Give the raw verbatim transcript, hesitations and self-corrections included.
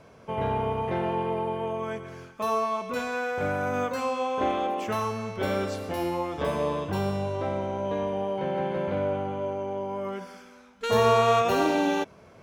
A blare of trumpets for the Lord.